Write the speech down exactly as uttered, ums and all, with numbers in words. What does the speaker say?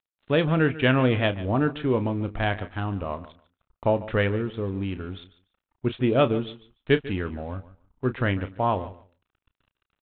Slave hunters generally had one or two among the pack of hound dogs, called trailers or leaders, which the others, fifty or more, were trained to follow.